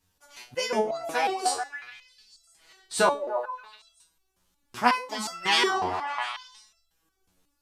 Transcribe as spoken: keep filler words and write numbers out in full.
They don't want to practice. So, practice now.